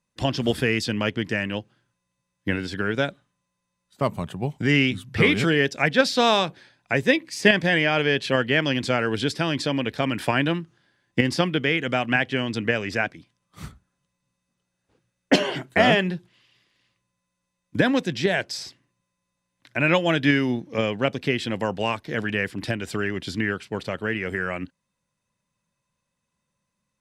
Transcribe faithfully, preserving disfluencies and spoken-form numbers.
punchable face in Mike McDaniel. You going to disagree with that? It's not punchable. The Patriots, I just saw, I think Sam Panayotovich, our gambling insider, was just telling someone to come and find him in some debate about Mac Jones and Bailey Zappi. Okay. And then with the Jets, and I don't want to do a replication of our block every day from ten to three, which is New York Sports Talk Radio here on